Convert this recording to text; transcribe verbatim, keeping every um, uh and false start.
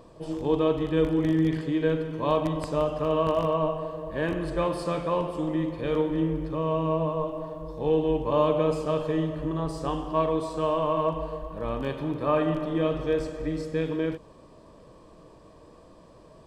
Ოდა didებული ვიხილეთ ქვაბიცათა, ემსგავსაკალწული ქეროვიმთა, ხოლო ბაგასახე იქმნა სამყაროსა, რამე თუ დაიტია დღეს ქრისტე ღმერთს.